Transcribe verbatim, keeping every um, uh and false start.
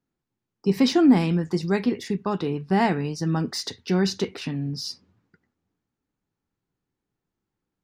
The official name of this regulatory body varies amongst jurisdictions.